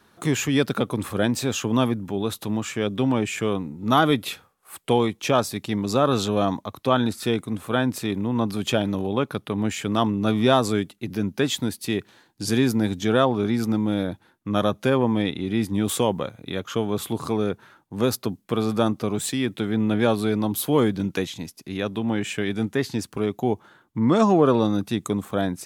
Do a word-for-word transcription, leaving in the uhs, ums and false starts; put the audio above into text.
Дякую, що є така конференція, що вона відбулась, тому що я думаю, що навіть в той час, в який ми зараз живемо, актуальність цієї конференції ну, надзвичайно велика, тому що нам нав'язують ідентичності з різних джерел, різними наративами і різні особи. Якщо ви слухали виступ президента Росії, то він нав'язує нам свою ідентичність. І я думаю, що ідентичність, про яку ми говорили на тій конференції,